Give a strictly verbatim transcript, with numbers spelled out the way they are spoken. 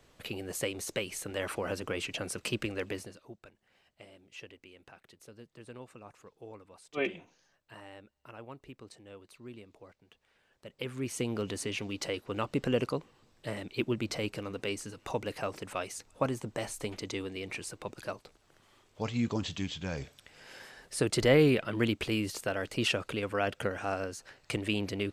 working in the same space and therefore has a greater chance of keeping their business open um, should it be impacted. So th there's an awful lot for all of us to right. do. Um, and I want people to know it's really important that every single decision we take will not be political. Um, it will be taken on the basis of public health advice. What is the best thing to do in the interests of public health? What are you going to do today? So today, I'm really pleased that our Taoiseach, Leo Varadkar, has convened a new